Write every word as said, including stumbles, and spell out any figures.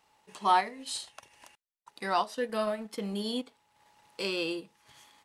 pliers. You're also going to need a